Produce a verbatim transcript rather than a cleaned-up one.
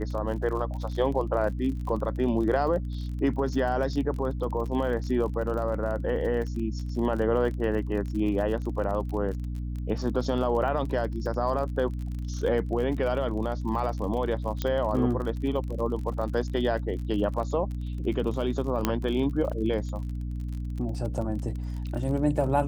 que solamente era una acusación contra ti, contra ti muy grave, y pues ya la chica pues tocó su merecido, pero la verdad eh, eh, sí, sí me alegro de que, de que sí haya superado pues esa situación laboral, aunque quizás ahora te eh, pueden quedar algunas malas memorias, no sé, o algo mm. por el estilo, pero lo importante es que ya, que, que ya pasó y que tú saliste totalmente limpio e ileso. Exactamente. No simplemente hablar